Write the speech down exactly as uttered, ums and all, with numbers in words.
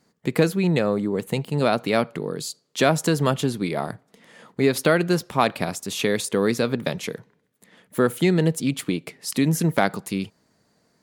Because we know you are thinking about the outdoors just as much as we are, we have started this podcast to share stories of adventure. For a few minutes each week, students and faculty